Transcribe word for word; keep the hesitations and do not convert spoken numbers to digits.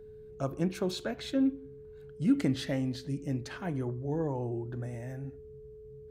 of introspection, you can change the entire world, man.